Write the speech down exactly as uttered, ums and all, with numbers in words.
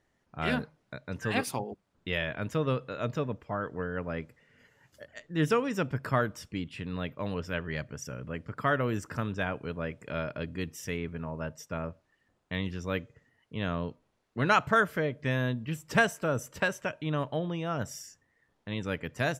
Uh, yeah, until asshole. The, yeah, until the until the part where like, there's always a Picard speech in like almost every episode. Like Picard always comes out with like a, a good save and all that stuff, and he's just like, you know, we're not perfect, and just test us, test you know, only us. And he's like, a test?